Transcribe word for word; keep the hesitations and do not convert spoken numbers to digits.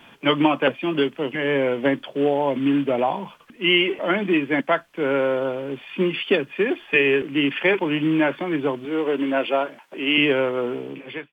une augmentation de près vingt-trois mille dollars. Et un des impacts euh, significatifs, c'est les frais pour l'élimination des ordures ménagères et euh, la gestion